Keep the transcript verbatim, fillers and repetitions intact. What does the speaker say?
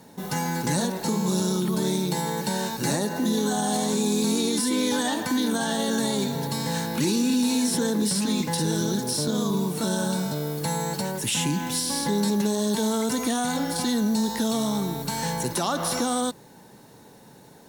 Let the world wait, let me lie easy, let me lie late. Please let me sleep till it's over. The sheep's in the meadow, the cow's in the corn, the dog's gone.